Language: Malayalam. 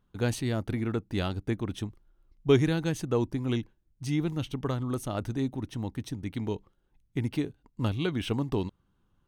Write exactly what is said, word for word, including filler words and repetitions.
ബഹിരാകാശയാത്രികരുടെ ത്യാഗത്തെക്കുറിച്ചും ബഹിരാകാശ ദൗത്യങ്ങളിൽ ജീവൻ നഷ്ടപ്പെടാനുള്ള സാധ്യതയെക്കുറിച്ചും ഒക്കെ ചിന്തിക്കുമ്പോ എനിക്ക് നല്ല വിഷമം തോന്നും.